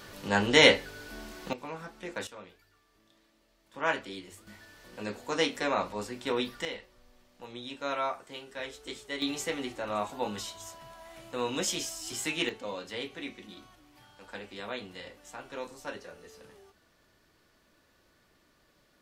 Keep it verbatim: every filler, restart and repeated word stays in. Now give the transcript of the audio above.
なんでこのはっぴゃくは賞味取られていいですね。なんでここで一回まあ墓石を置いて、もう右から展開して左に攻めてきたのはほぼ無視です。でも無視しすぎると J プリプリの火力やばいんでサンクル落とされちゃうんですよね。